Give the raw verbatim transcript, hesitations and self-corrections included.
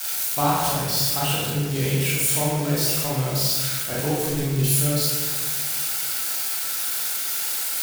Barclays ushered in the age of formalized commerce by opening the first